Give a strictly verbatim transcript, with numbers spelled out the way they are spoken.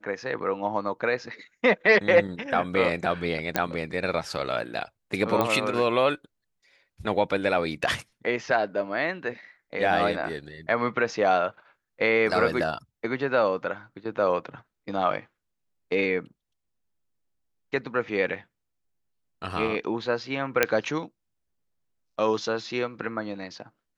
crece, pero un ojo no crece. Mm, No, también, también, eh, también, tienes razón, la verdad. De que un por un ojo no chiste de crece. dolor no voy a perder la vida. Exactamente. Es una Ya, ya vaina, entiendo, es muy preciada. Eh, la pero escu- verdad. escúchate a otra, escúchate a otra, de una vez. Eh, ¿qué tú prefieres? Ajá. ¿Que usa siempre cachú o usa siempre mayonesa?